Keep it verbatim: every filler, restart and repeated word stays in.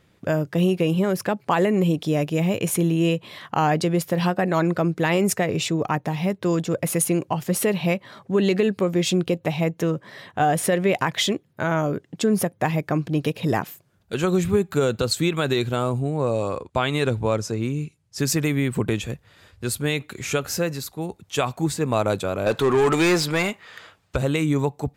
کہیں کہیں ہیں اس کا پالن نہیں کیا گیا ہے. اسی لیے جب اس طرح کا نان کمپلائنس کا ایشو آتا ہے تو جو اسیسنگ آفیسر ہے وہ لیگل پروویژن کے تحت سروے ایکشن چن سکتا ہے کمپنی کے خلاف. اچھا خوشبو، ایک تصویر میں دیکھ رہا ہوں پائنیئر اخبار سے ہی، سی سی ٹی وی فوٹیج ہے جس میں ایک شخص ہے جس کو چاقو سے مارا جا رہا ہے. تو روڈ ویز میں پہلے یوک کو